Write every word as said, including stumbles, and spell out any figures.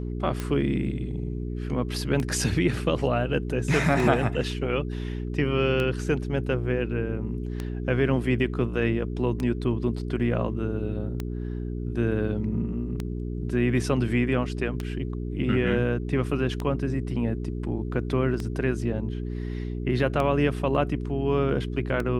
Pá, fui, fui-me apercebendo que sabia falar até ser fluente, acho eu. Estive recentemente a ver, a ver um vídeo que eu dei upload no YouTube de um tutorial de, de, de edição de vídeo há uns tempos e, e uhum. uh, estive a fazer as contas e tinha tipo catorze, treze anos. E já estava ali a falar, tipo, a explicar o,